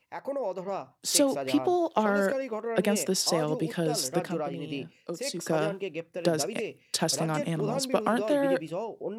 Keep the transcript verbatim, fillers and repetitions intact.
So people are against this sale because the company Otsuka does a- testing on animals, but aren't there